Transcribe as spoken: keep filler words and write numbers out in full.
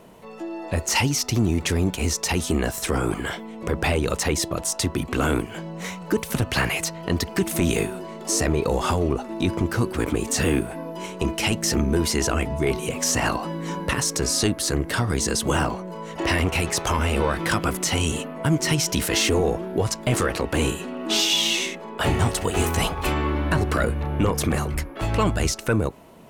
A tasty new drink is taking the throne. Prepare your taste buds to be blown. Good for the planet and good for you. Semi or whole, you can cook with me too. In cakes and mousses I really excel. Pastas, soups and curries as well. Pancakes, pie or a cup of tea. I'm tasty for sure, whatever it'll be. Shh, I'm not what you think. Alpro, not milk. Plant-based for milk.